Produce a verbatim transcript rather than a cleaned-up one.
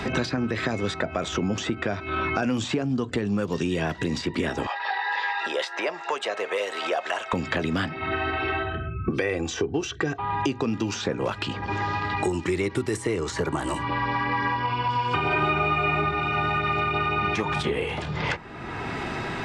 Estas han dejado escapar su música, anunciando que el nuevo día ha principiado. Y es tiempo ya de ver y hablar con Calimán. Ve en su busca y condúcelo aquí. Cumpliré tus deseos, hermano. Yukye.